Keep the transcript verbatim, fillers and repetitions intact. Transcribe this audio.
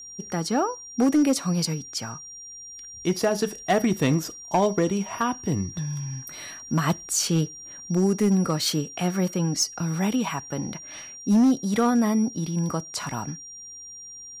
있다죠? 모든 게 정해져 있죠. It's as if everything's already happened. 음, 마치 모든 것이 everything's already happened. 이미 일어난 일인 것처럼.